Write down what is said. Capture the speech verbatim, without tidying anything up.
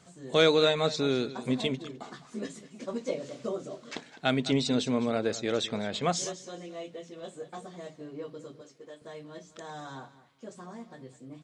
おはようございます。みちみち。すみません、かぶっちゃいません。どうぞ。あ、みちみちの下村です。よろしくお願いします。よろしくお願いいたします。朝早くようこそお越しくださいました。今日爽やかですね。